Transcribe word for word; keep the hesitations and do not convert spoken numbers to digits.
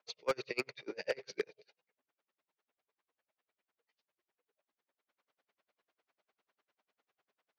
Exploiting to the exit.